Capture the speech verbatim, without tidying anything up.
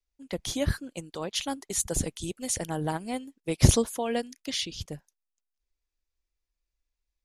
der Kirchen in Deutschland ist das Ergebnis einer langen, wechselvollen Geschichte.